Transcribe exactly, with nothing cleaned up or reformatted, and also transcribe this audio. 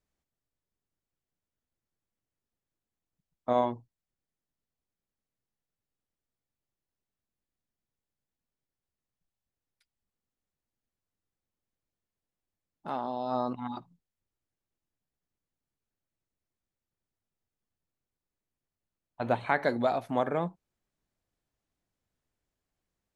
اه. آه، انا. هضحكك بقى في مرة.